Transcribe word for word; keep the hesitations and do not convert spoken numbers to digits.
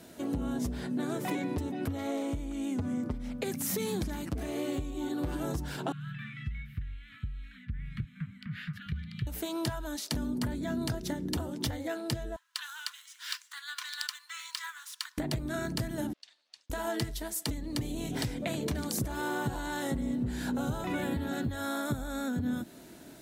It was nothing to play with. It seems like pain was all your finger mash down triangle chat, oh triangle. That ain't not the love. All you trust in me ain't no starting over, no, no, no.